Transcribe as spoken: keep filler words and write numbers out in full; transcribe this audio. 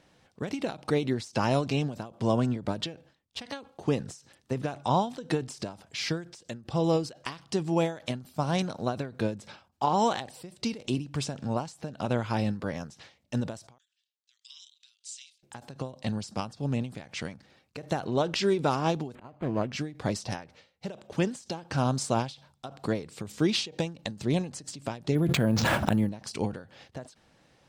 Ready to upgrade your style game without blowing your budget? Check out Quince. They've got all the good stuff, shirts and polos, activewear, and fine leather goods, all at fifty to eighty percent less than other high-end brands. And the best part? They're all about safe, ethical, and responsible manufacturing. Get that luxury vibe without the luxury price tag. Hit up quince.com slash upgrade for free shipping and three sixty-five day returns on your next order. That's